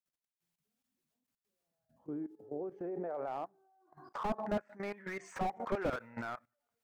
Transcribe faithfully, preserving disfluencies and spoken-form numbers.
Rue Roger Merlin, trente-neuf mille huit cents Colonne